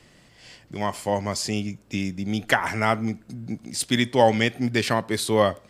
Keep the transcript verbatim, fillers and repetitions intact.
de uma forma assim, de, de me encarnar me, espiritualmente, me deixar uma pessoa